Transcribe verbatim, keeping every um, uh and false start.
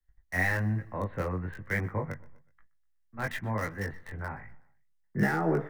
and also the Supreme Court. Much more of this tonight. Now it's